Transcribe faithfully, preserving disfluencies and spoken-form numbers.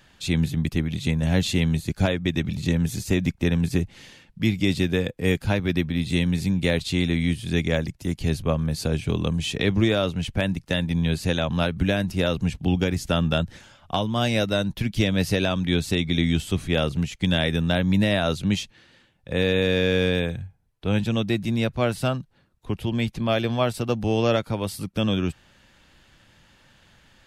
şeyimizin bitebileceğini, her şeyimizi kaybedebileceğimizi, sevdiklerimizi bir gecede e, kaybedebileceğimizin gerçeğiyle yüz yüze geldik diye Kezban mesaj yollamış. Ebru yazmış, Pendik'ten dinliyor, selamlar. Bülent yazmış, Bulgaristan'dan. Almanya'dan Türkiye'me selam diyor sevgili Yusuf yazmış, günaydınlar. Mine yazmış, eee Doğancan o dediğini yaparsan kurtulma ihtimalin varsa da boğularak havasızlıktan ölürüz.